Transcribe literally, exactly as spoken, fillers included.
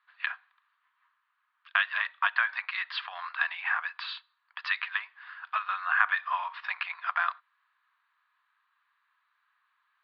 Yeah. I, I, I don't think it's formed any habits, particularly, other than the habit of thinking about